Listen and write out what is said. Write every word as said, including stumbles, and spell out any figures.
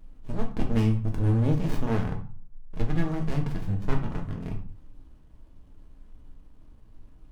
He looked at me with an uneasy smile, evidently anxious and furtive over me.